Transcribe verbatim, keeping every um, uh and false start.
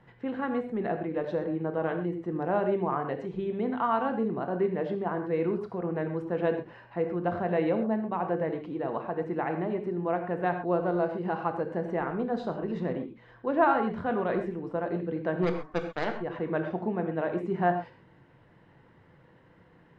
في الخامس من أبريل الجاري نظرا لاستمرار معاناته من أعراض المرض الناجم عن فيروس كورونا المستجد، حيث دخل يوما بعد ذلك إلى وحدة العناية المركزة وظل فيها حتى التاسع من الشهر الجاري. وجاء إدخال رئيس الوزراء البريطاني يحرم الحكومة من رئيسها